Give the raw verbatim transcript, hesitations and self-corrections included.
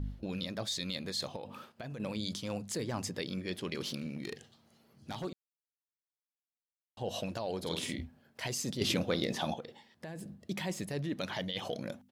五年到十年的时候，坂本龙一已经用这样子的音乐做流行音乐，然后后红到欧洲去开世界巡回演唱会，但是一开始在日本还没红了，